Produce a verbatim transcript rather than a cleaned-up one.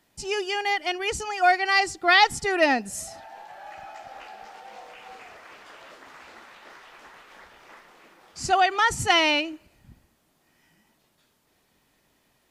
U unit and recently organized grad students. So I must say,